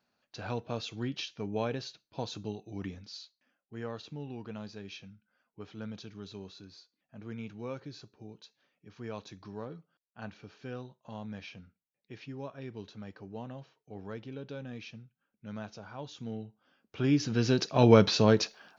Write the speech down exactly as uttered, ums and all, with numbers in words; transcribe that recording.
to help us reach the widest possible audience. We are a small organization with limited resources, and we need workers' support if we are to grow and fulfill our mission. If you are able to make a one-off or regular donation, no matter how small, please visit our website